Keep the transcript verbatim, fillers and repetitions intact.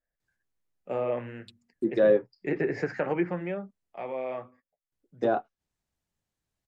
Ähm, Wie geil. Ist, ist das kein Hobby von mir, aber Ja.